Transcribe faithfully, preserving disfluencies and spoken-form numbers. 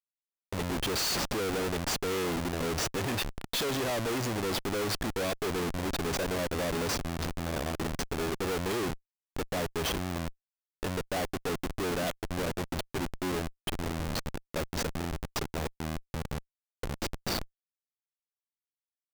and you're just still learning Spur, you know, it's, it shows you how amazing it is for those people out there that are new to this. I know I have a lot of listeners in my audience that are, that are new to fly fishing, and, and the fact that they can feel that from you, I think it's pretty cool. And like you said,